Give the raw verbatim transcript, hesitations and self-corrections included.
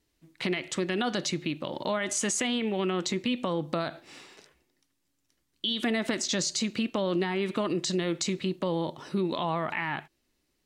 connect with another two people, or it's the same one or two people, but even if it's just two people, now you've gotten to know two people who are at